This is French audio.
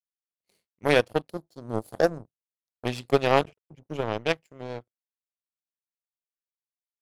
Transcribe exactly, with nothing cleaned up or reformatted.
Moi, il y a trop de trucs qui me freinent, mais j'y connais rien du tout. Du coup, j'aimerais bien que tu me